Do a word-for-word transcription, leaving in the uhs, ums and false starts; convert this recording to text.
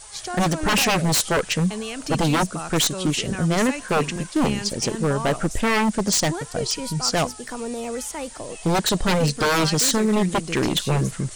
Under the pressure of misfortune, with the yoke of persecution, a man of courage begins, as it were, by preparing for the sacrifice of himself. He looks upon his days as so many victories won from